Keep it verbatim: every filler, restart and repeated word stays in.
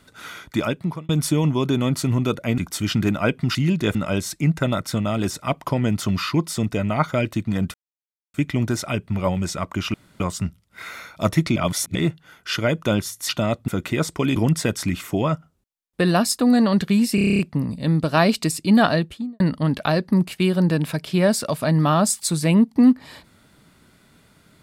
Die Alpenkonvention wurde neunzehnhunderteins zwischen den Alpenzielen, der als internationales Abkommen zum Schutz und der nachhaltigen Entwicklung des Alpenraumes abgeschlossen. Artikel aufs schreibt als Staatenverkehrspolitik grundsätzlich vor: Belastungen und Risiken im Bereich des inneralpinen und alpenquerenden Verkehrs auf ein Maß zu senken,